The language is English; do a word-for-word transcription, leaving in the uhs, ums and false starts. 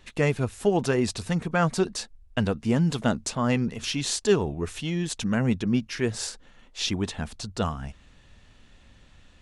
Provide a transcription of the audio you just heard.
He gave her four days to think about it, and at the end of that time, if she still refused to marry Demetrius, she would have to die.